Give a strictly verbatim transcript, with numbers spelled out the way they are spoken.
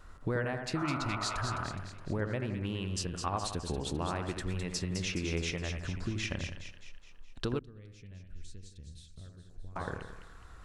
Where an activity takes time, where many means and obstacles lie between its initiation and completion, deliberation and persistence are required.